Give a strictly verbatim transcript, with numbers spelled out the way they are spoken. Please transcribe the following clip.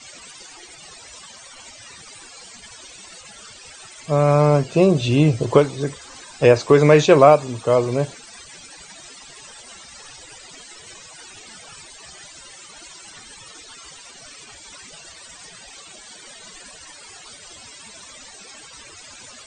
Ah, entendi. O co- É as coisas mais geladas, no caso, né?